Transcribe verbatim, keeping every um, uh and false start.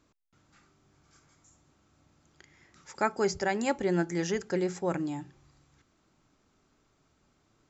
в какой стране принадлежит калифорния